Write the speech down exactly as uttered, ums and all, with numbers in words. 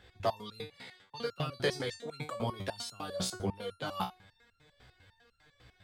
talliin. Otetaan nyt esimerkiksi kuinka moni tässä ajassa, kun löytää